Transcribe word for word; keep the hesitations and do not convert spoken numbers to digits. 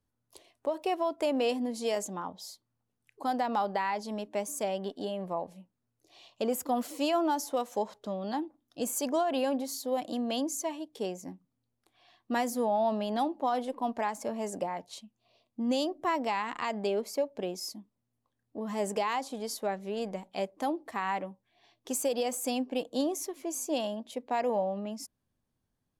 Por que vou temer nos dias maus, quando a maldade me persegue e envolve? Eles confiam na sua fortuna e se gloriam de sua imensa riqueza. Mas o homem não pode comprar seu resgate, nem pagar a Deus seu preço. O resgate de sua vida é tão caro que seria sempre insuficiente para o homem